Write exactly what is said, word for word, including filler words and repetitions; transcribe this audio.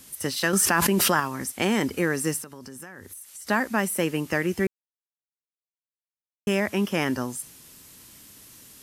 to show-stopping flowers and irresistible desserts, start by saving thirty-three hair and candles.